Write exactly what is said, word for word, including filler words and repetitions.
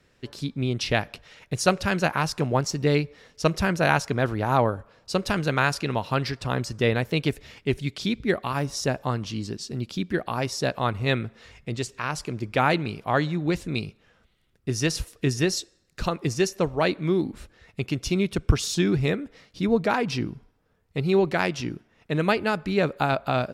to keep me in check. And sometimes I ask him once a day. Sometimes I ask him every hour. Sometimes I'm asking him a hundred times a day. And I think if if you keep your eyes set on Jesus and you keep your eyes set on him and just ask him to guide me, are you with me? Is this is this come is this the right move? And continue to pursue him, he will guide you. And he will guide you. And it might not be a, a, a